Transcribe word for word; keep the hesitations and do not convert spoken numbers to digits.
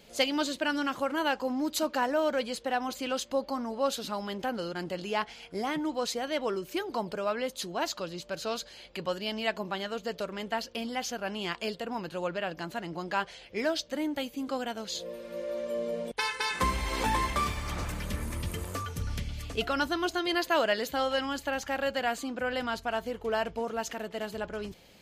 Seguimos esperando una jornada con mucho calor. Hoy esperamos cielos poco nubosos, aumentando durante el día la nubosidad de evolución con probables chubascos dispersos que podrían ir acompañados de tormentas en la serranía. El termómetro volverá a alcanzar en Cuenca los treinta y cinco grados. Y conocemos también hasta ahora el estado de nuestras carreteras sin problemas para circular por las carreteras de la provincia.